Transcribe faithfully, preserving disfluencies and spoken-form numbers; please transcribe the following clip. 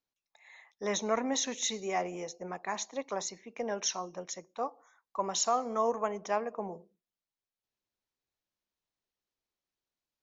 Les normes subsidiàries de Macastre classifiquen el sòl del sector com a sòl no urbanitzable comú.